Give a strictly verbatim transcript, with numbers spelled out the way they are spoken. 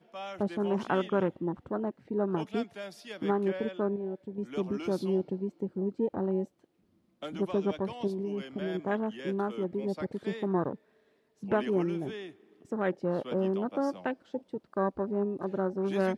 spasionych algorytmów. Członek Filomatic ma nie tylko nieoczywiste bicie od nieoczywistych ludzi, ale jest do tego powściągliwy w komentarzach i ma zjadliwe poczucie humoru. Zbawienny. Słuchajcie, no to tak szybciutko powiem od razu, że